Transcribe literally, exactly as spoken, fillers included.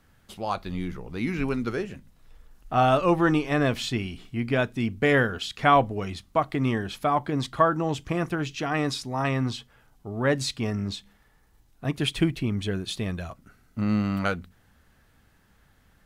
slot than usual. They usually win the division. Uh, over in the N F C, you got the Bears, Cowboys, Buccaneers, Falcons, Cardinals, Panthers, Giants, Lions, Redskins. I think there's two teams there that stand out. Mm, I'd,